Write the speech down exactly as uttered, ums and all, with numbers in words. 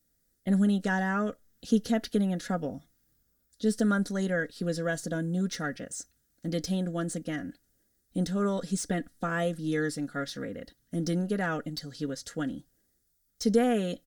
And when he got out, he kept getting in trouble. Just a month later, he was arrested on new charges and detained once again. In total, he spent five years incarcerated and didn't get out until he was twenty. Today,